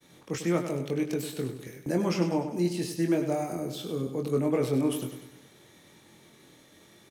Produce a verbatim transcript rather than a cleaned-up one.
poštivati autoritet struke. Ne možemo ići s time da odgojno-obrazovne ustanove